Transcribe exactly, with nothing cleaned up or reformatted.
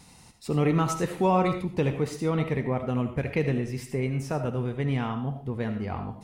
Sono rimaste fuori tutte le questioni che riguardano il perché dell'esistenza, da dove veniamo, dove andiamo.